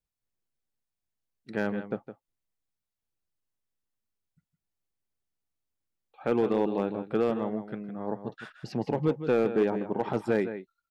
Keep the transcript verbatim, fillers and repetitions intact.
جامد ده. حلو ده والله، لو كده انا ممكن اروح. بس مطروح بت... ب- يعني بنروحها ازاي؟